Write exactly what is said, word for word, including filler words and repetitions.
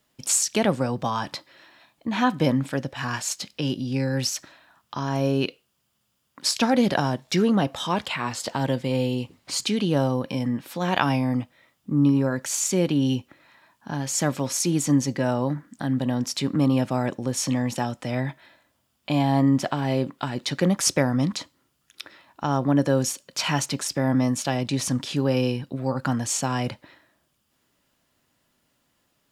Get a robot, and have been for the past eight years. I started uh, doing my podcast out of a studio in Flatiron, New York City, uh, several seasons ago, unbeknownst to many of our listeners out there. And I, I took an experiment, uh, one of those test experiments. I do some Q A work on the side.